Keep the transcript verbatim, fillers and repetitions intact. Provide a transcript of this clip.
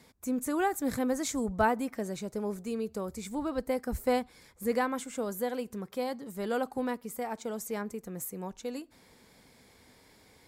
תמצאו לעצמכם איזשהו בדי כזה שאתם עובדים איתו, תשבו בבתי קפה, זה גם משהו שעוזר להתמקד ולא לקום מהכיסא עד שלא סיימתי את המשימות שלי.